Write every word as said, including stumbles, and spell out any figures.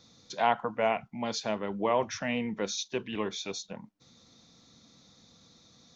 acrobat must have a well-trained vestibular system.